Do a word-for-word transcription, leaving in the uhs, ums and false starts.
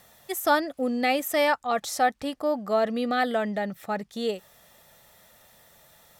उनी सन् उन्नाइस सय अठसट्ठीको गर्मीमा लन्डन फर्किए।